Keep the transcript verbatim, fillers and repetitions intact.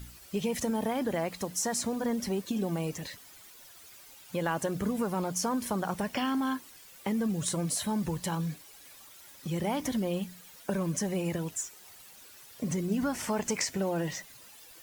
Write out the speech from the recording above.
Je geeft hem een rijbereik tot zeshonderdtwee kilometer. Je laat hem proeven van het zand van de Atacama en de moessons van Bhutan. Je rijdt ermee rond de wereld. De nieuwe Ford Explorer.